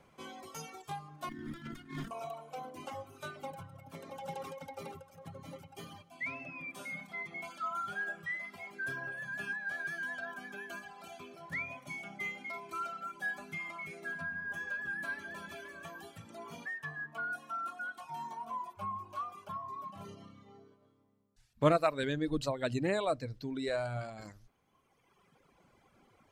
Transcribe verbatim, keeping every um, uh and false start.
Bona tarda, benvinguts al Galliner, la tertúlia